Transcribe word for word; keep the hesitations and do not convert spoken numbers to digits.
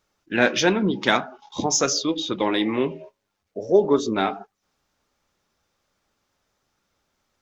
La Janonica prend sa source dans les monts Rogozna.